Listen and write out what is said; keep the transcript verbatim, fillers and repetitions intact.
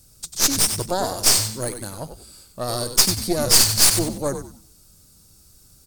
she's the boss right now. Uh, T P S School Board